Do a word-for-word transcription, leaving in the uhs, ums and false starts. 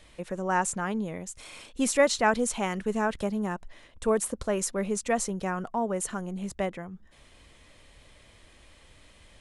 for the last nine years, he stretched out his hand without getting up, towards the place where his dressing-gown always hung in his bedroom.